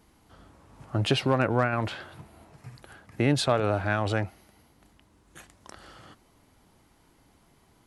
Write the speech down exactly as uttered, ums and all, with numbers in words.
and just run it round the inside of the housing.